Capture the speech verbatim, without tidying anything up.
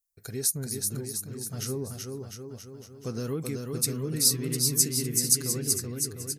Окрестность ожила. По дороге потянулись вереницы деревенского люда.